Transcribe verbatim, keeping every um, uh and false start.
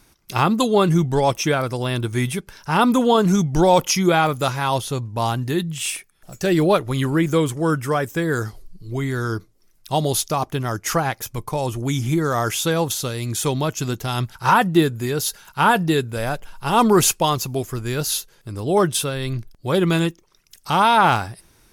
I'm the one who brought you out of the land of Egypt. I'm the one who brought you out of the house of bondage. I'll tell you what, when you read those words right there, we're almost stopped in our tracks because we hear ourselves saying so much of the time, I did this, I did that, I'm responsible for this. And the Lord's saying, wait a minute, I